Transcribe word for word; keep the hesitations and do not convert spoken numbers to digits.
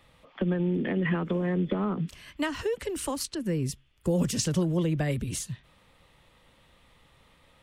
them and, and how the lambs are. Now, who can foster these gorgeous little woolly babies?